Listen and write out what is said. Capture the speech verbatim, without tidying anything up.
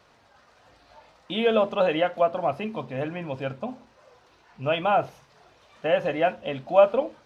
Y el otro sería cuatro más cinco, que es el mismo, ¿cierto? No hay más. Entonces serían el cuatro